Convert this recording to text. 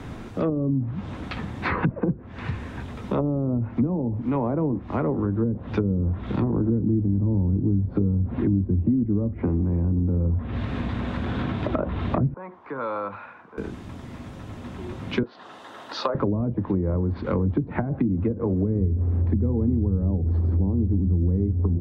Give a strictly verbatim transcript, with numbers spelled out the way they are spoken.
Um, uh, no, no, I don't, I don't regret, uh, I don't regret leaving at all. It was, uh, it was a huge eruption, and, uh, I, I think, uh, just psychologically, I was, I was just happy to get away, to go anywhere else, as long as it was away from